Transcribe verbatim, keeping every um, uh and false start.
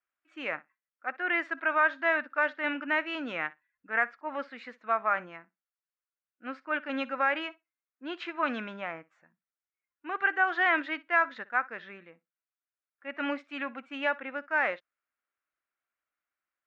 те, которые сопровождают каждое мгновение городского существования. Но сколько ни говори, ничего не меняется. Мы продолжаем жить так же, как и жили. К этому стилю бытия привыкаешь.